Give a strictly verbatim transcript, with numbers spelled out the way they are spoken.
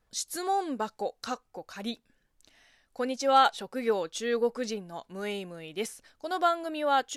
質問箱かっこ仮。こんにちは、職業中国人のムイムイです。この番組は中